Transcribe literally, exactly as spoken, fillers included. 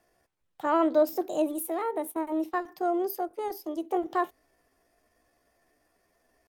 Tamam, dostluk ezgisi var da sen nifak tohumunu sokuyorsun. Gittin pat